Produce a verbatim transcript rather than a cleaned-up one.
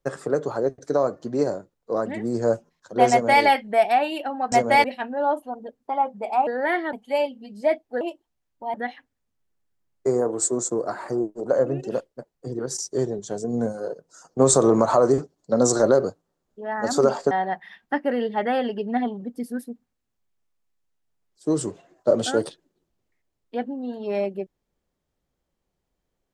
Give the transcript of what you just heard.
تخفيلات وحاجات كده، وهتجيبيها وهتجيبيها خليها ده انا زي ما هي ثلاث دقايق هما زي ما بتاع هي. بيحملوا اصلا ثلاث دقايق كلها هتلاقي الفيديوهات كلها وهضحك. ايه يا ابو سوسو احي، لا يا بنتي، لا لا، اهدي بس اهدي، مش عايزين آه، نوصل للمرحله دي، احنا ناس غلابه يا عمي نتفضح كده. لا لا، فاكر الهدايا اللي جبناها للبت سوسو؟ سوسو، لا مش اه فاكر. يا ابني جبت